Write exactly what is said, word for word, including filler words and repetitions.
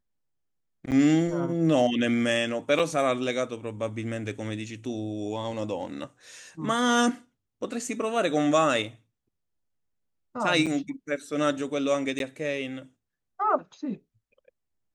Ah, Mm, no, nemmeno, però sarà legato probabilmente, come dici tu, a una donna. mm. Ma potresti provare con Vi. Ah, Sai dici? il personaggio, quello anche di Arcane? Ah, sì.